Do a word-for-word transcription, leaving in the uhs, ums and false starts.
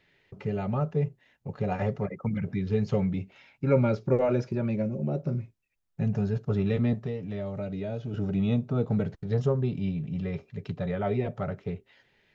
que la mate o que la deje por ahí convertirse en zombie. Y lo más probable es que ella me diga, no, mátame. Entonces posiblemente le ahorraría su sufrimiento de convertirse en zombie y, y le, le quitaría la vida para que